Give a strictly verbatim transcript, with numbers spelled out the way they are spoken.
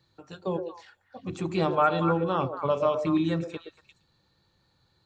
तो चूंकि हमारे लोग ना थोड़ा सा सिविलियंस के लिए